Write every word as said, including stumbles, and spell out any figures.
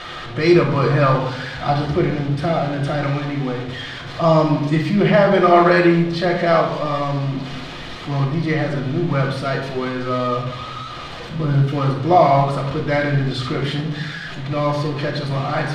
beta, but hell, I just put it in the, t in the title anyway. Um, if you haven't already, check out, um, well, D J has a new website for his, uh, for his blogs. I put that in the description. You can also catch us on iTunes.